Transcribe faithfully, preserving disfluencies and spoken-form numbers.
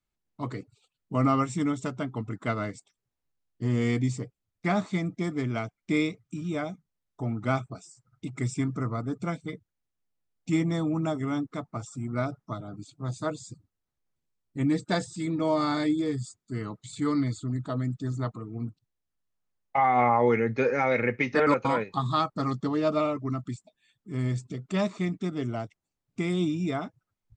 Ok, bueno, a ver si no está tan complicada esta. Eh, dice, ¿qué agente de la T I A con gafas y que siempre va de traje tiene una gran capacidad para disfrazarse? En esta sí no hay este, opciones, únicamente es la pregunta. Ah, bueno, entonces, a ver, repítemelo Pero, otra vez. ajá, pero te voy a dar alguna pista. Este, ¿qué agente de la T I A